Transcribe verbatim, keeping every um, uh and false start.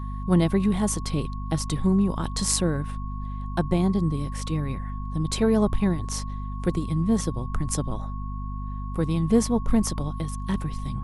Whenever you hesitate as to whom you ought to serve, abandon the exterior, the material appearance, for the invisible principle. For the invisible principle is everything.